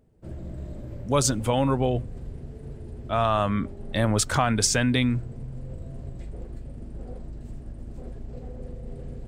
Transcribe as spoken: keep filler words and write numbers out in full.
wasn't vulnerable, um, and was condescending.